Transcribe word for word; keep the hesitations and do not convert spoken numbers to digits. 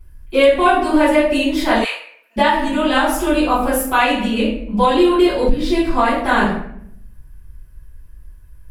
এরপর দু হাজার তিন সালে the hero love story of a spy দিয়ে বলিউডে অভিষেক হয় তাঁর।